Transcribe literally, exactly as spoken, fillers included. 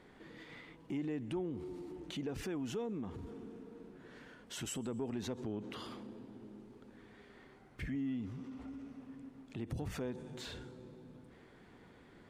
Et les dons qu'il a faits aux hommes, ce sont d'abord les apôtres, puis les prophètes,